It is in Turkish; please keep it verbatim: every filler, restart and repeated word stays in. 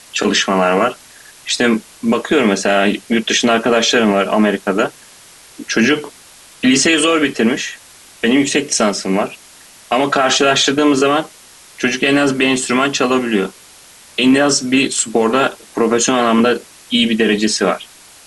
çalışmalar var. İşte bakıyorum mesela yurt dışında arkadaşlarım var Amerika'da. Çocuk liseyi zor bitirmiş. Benim yüksek lisansım var. Ama karşılaştırdığımız zaman çocuk en az bir enstrüman çalabiliyor. En az bir sporda profesyonel anlamda iyi bir derecesi var.